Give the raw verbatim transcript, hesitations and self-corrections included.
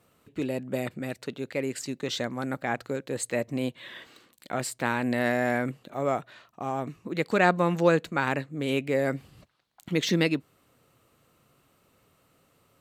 épületbe, mert hogy ők elég szűkösen vannak, átköltöztetni. Aztán a, a, a, ugye korábban volt már még, még Sümegi